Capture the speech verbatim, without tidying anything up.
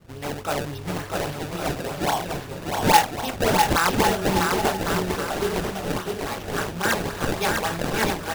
ในกรณีที่กรณีที่เราจะบอกแบบที่เป็นน้ำมันน้ำมันน้ำน้ำที่มันไหลทางมากอย่างวันนี้อย่าง